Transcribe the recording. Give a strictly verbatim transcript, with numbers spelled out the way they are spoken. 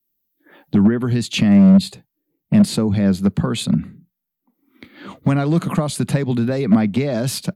The river has changed, and so has the person. When I look across the table today at my guest,